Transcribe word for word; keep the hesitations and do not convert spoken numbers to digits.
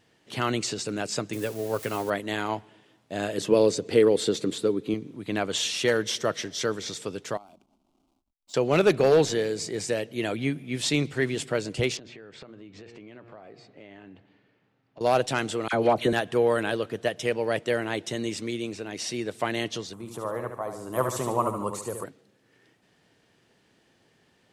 accounting system. That's something that we're working on right now, uh, as well as the payroll system, so that we can we can have a shared structured services for the tribe. So one of the goals is is that, you know, you you've seen previous presentations here of some of the existing enterprise, and a lot of times when I walk in that door and I look at that table right there and I attend these meetings and I see the financials of each of our enterprises, and every single one of them looks different.